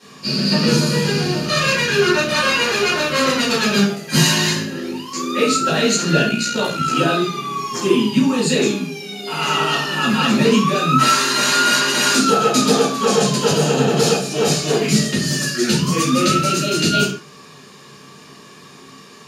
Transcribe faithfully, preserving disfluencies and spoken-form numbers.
Esta es la lista oficial de U S A, a American